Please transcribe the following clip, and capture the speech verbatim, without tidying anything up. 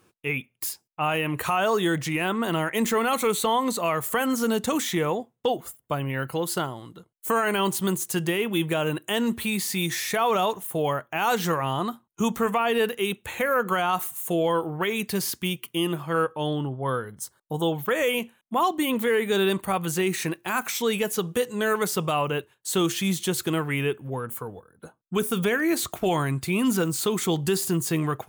Eight. I am Kyle, your G M, and our intro and outro songs are Friends and Itoshio, both by Miracle of Sound. For our announcements today, we've got an N P C shout-out for Azuron, who provided a paragraph for Ray to speak in her own words. Although Ray, while being very good at improvisation, actually gets a bit nervous about it, so she's just going to read it word for word. With the various quarantines and social distancing requirements,